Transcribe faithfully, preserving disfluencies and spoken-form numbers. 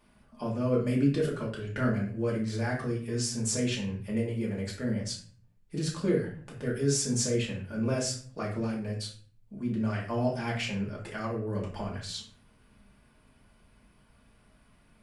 Although it may be difficult to determine what exactly is sensation in any given experience, it is clear that there is sensation unless, like Leibniz, we deny all action of the outer world upon us.